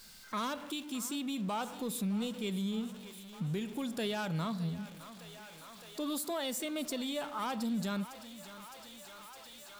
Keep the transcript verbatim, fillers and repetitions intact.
आपकी किसी भी बात को सुनने के लिए बिल्कुल तैयार ना हो। तो दोस्तों ऐसे में चलिए आज हम जानते हैं